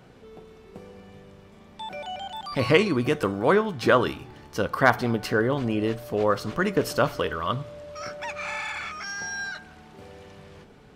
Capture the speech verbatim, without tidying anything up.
Hey, hey, we get the Royal Jelly. It's a crafting material needed for some pretty good stuff later on.